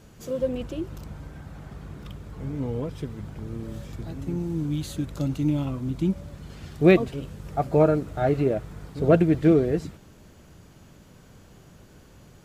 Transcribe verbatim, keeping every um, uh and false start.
So the meeting? I don't know, what should we do? Should I we... think we should continue our meeting. Wait, okay. I've got an idea. So what do we do is,